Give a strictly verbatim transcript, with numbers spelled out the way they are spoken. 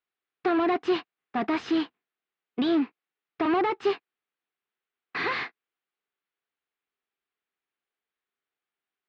友達、私、リン、友達。はぁ。